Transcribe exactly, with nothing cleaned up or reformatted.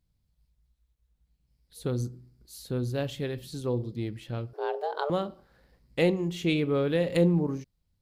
Söz Sözler şerefsiz oldu diye bir şarkı vardı ama en şeyi böyle en vurucu